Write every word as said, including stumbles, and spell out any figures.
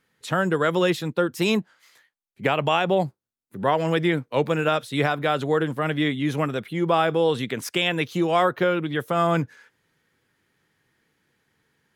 Turn to Revelation thirteen. If you got a Bible, if you brought one with you, open it up so you have God's word in front of you. Use one of the Pew Bibles. You can scan the Q R code with your phone.